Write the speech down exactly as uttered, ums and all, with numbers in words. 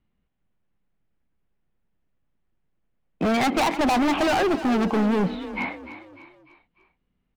يعني انا في اكله بعملها حلوه قوي بس ما باكلهاش.